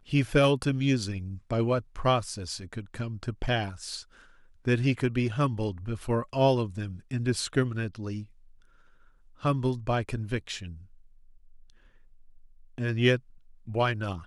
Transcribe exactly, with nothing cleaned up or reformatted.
He fell to musing by what process it could come to pass that he could be humbled before all of them indiscriminately, humbled by conviction. And yet, why not?